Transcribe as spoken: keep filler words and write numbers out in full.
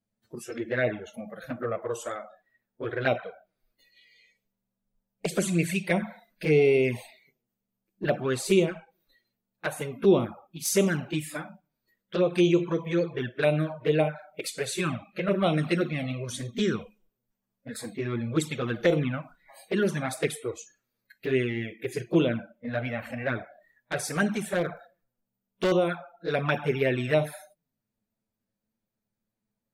discursos literarios, como por ejemplo la prosa o el relato. Esto significa que la poesía acentúa y semantiza todo aquello propio del plano de la expresión, que normalmente no tiene ningún sentido, el sentido lingüístico del término, en los demás textos que, que circulan en la vida en general. Al semantizar toda la materialidad